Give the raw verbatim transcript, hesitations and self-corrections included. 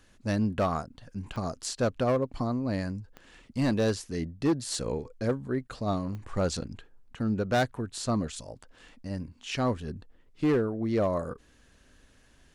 Then Dot and Tot stepped out upon land, and as they did so, every clown present turned a backward somersault and shouted, "Here we are!"